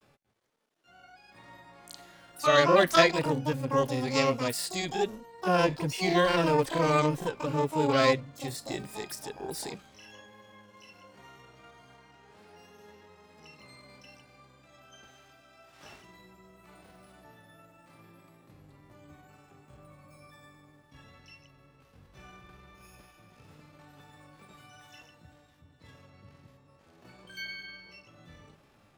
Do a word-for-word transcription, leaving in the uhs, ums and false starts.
Sorry, more technical difficulties again with my stupid uh, computer. I don't know what's going on with it, but hopefully what I just did fixed it. We'll see.